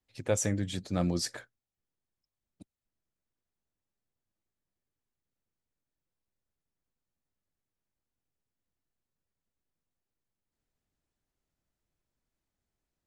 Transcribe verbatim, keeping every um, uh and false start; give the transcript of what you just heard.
que está sendo dito na música.